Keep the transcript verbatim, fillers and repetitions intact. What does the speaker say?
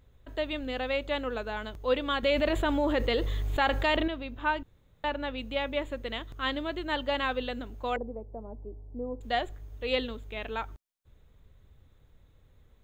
കർത്തവ്യം നിറവേറ്റാനുള്ളതാണ്. ഒരു മതേതര സമൂഹത്തിൽ സർക്കാരിന് വിഭാഗീയമാർന്ന വിദ്യാഭ്യാസത്തിന് അനുമതി നൽകാനാവില്ലെന്നും കോടതി വ്യക്തമാക്കി. News desk, real news Kerala.